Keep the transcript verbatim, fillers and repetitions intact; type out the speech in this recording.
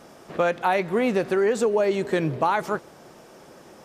But I agree that there is a way you can bifurcate